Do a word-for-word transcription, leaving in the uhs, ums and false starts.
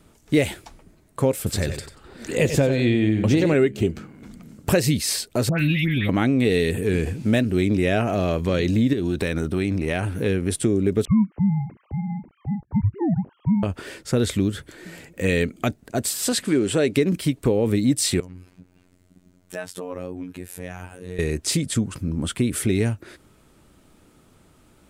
Ja, kort fortalt. Altså, øh, og så kan man jo ikke kæmpe. Præcis. Og så er det ligegyldigt, hvor mange øh, mand du egentlig er, og hvor eliteuddannet du egentlig er. Øh, hvis du løber så er det slut. Øh, og, og så skal vi jo så igen kigge på over ved Izium. Der står der ungefær øh, ti tusind, måske flere.